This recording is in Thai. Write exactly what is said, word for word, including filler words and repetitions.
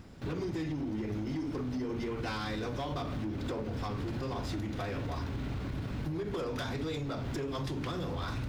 แล้วมึงจะอยู่อย่างนี้อยู่คนเดียวเดียวดายแล้วก็แบบอยู่จมกับความทุกข์ตลอดชีวิตไปหรอวะมึงไม่เปิดโอกาสให้ตัวเองแบบเจอความสุขบ้างเหรอวะ